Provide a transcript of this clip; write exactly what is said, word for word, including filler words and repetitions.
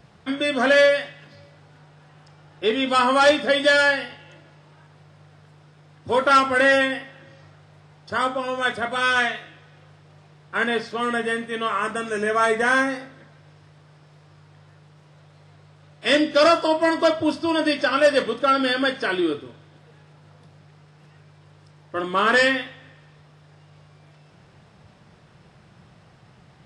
भी भले एवी वाहवाही थई जाए, फोटा पड़े, छापाओमां छपाय अने स्वर्ण जयंतीनो आनंद लेवाई जाए, एम करो तो पण कोई पूछतुं नथी, चाले छे। भूतकाळ में एम ज चाल्युं हतुं। पण मारे